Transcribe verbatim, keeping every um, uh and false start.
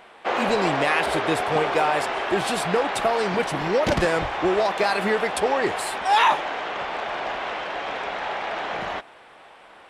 Evenly matched at this point, guys. There's just no telling which one of them will walk out of here victorious. Ah!